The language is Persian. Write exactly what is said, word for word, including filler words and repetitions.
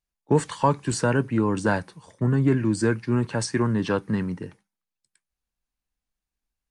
گفت خاک تو سر بیعرضت، خون یه لوزر جون کسی رو نجات نمیده.